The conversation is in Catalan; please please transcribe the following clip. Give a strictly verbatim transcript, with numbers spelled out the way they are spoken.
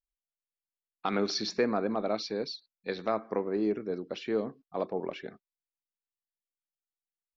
Amb el sistema de madrasses es va proveir d'educació a la població.